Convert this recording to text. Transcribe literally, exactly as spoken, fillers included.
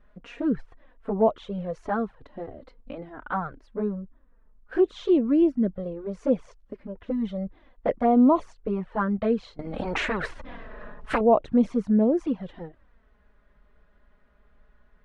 truth for what she herself had heard in her aunt's room, could she reasonably resist the conclusion that there must be a foundation in truth for what Missus Mosey had heard?